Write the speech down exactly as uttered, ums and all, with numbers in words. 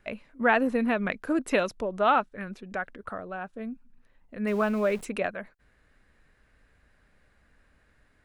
rather than have my coattails pulled off, answered Doctor Carr, laughing, and they went away together.